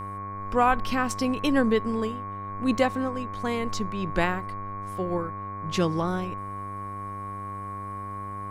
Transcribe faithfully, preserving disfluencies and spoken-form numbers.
broadcasting intermittently. We definitely plan to be back for July